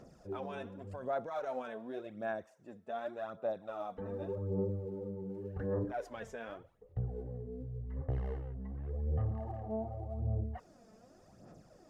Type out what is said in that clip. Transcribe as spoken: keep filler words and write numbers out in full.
I wanted, for vibrato, I want to really max, just dime out that knob, and then that's my sound.